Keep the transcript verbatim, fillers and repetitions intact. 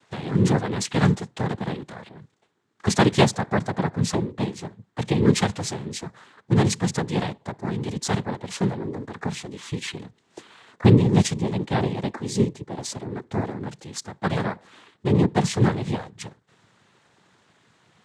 Buongiorno aspirante attore per aiutarla. Questa richiesta porta per la console un peso, perché in un certo senso una risposta diretta può indirizzare quella persona lungo un percorso difficile. Quindi invece di elencare i requisiti per essere un attore o un artista, pareva nel mio personale viaggio